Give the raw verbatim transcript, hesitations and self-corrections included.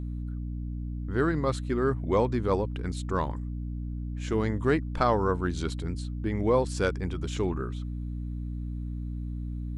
Very muscular, well-developed, and strong, showing great power of resistance, being well set into the shoulders.